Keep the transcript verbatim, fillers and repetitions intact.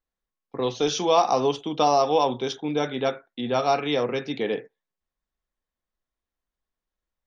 Prozesua adostuta dago hauteskundeak iragarri aurretik ere.